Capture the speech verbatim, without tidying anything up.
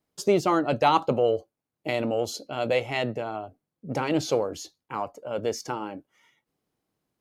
these aren't adoptable animals. Uh, they had uh, dinosaurs out uh, this time.